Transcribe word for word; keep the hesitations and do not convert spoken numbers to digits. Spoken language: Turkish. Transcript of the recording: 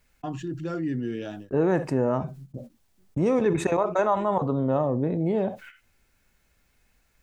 Hamsili pilav yemiyor yani. Evet ya. Niye öyle bir şey var? Ben anlamadım ya abi. Niye?